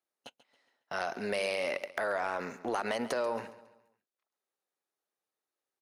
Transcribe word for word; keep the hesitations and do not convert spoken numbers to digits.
Uh, me, or um, lamento